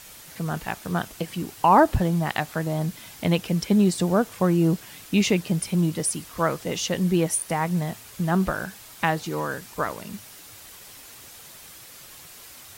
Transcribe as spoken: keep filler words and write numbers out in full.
after month after month. If you are putting that effort in and it continues to work for you, you should continue to see growth. It shouldn't be a stagnant number as you're growing.